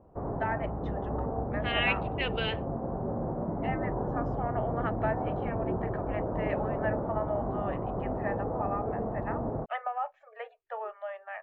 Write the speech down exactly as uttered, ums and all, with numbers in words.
lanetli çocuk mesela. Ha, kitabı. Evet, sonra onu hatta J K Rowling de kabul etti. Oyunların falan olduğu İngiltere'de falan mesela. Emma Watson bile gitti oyun oyunlarına.